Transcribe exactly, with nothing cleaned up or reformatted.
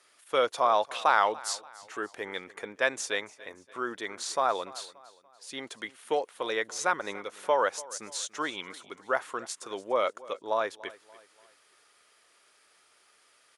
Fertile clouds, drooping and condensing in brooding silence, seem to be thoughtfully examining the forests and streams with reference to the work that lies before.